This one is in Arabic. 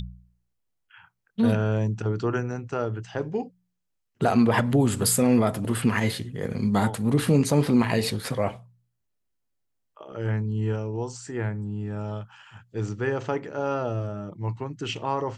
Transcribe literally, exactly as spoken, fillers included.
مم. آه انت بتقول ان انت بتحبه. لا ما بحبوش، بس انا ما بعتبروش محاشي، يعني ما بعتبروش من صنف المحاشي بصراحة. يعني بص يعني آه، إزاي فجأة ما كنتش أعرف